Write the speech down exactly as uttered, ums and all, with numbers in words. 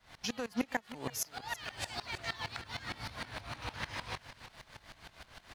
de dois mil e quatorze.